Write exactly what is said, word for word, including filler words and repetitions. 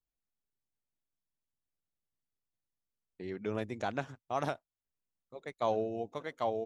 Thì đường lên tiên cảnh đó, đó đó. Có cái cầu có cái cầu